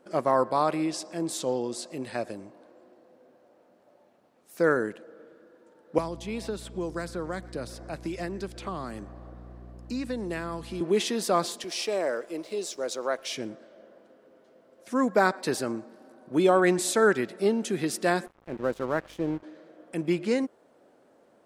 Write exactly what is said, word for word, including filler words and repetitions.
of our bodies and souls in heaven. Third, while Jesus will resurrect us at the end of time, even now he wishes us to share in his resurrection. Through baptism, we are inserted into his death and resurrection and begin